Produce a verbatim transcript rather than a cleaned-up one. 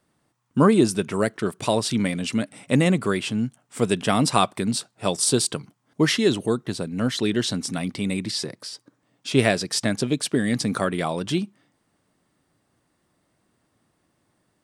Marie is the Director of Policy Management and Integration for the Johns Hopkins Health System, where she has worked as a nurse leader since nineteen eighty-six. She has extensive experience in cardiology,